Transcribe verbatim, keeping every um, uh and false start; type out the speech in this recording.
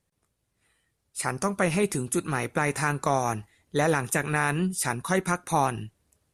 ฉันต้องไปให้ถึงจุดหมายปลายทางก่อนและหลังจากนั้นฉันค่อยพักผ่อน